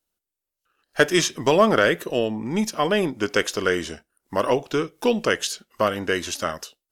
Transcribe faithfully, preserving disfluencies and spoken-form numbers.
Het is belangrijk om niet alleen de tekst te lezen, maar ook de context waarin deze staat.